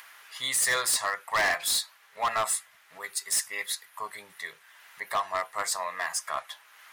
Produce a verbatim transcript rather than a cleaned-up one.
He sells her crabs, one of which escapes cooking to become her personal mascot.